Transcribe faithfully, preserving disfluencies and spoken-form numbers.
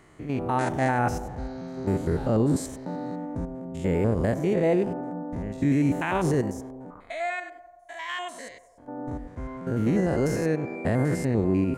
Podcast with your host, J O S A, shooting thousands and thousands of you that listen every single week.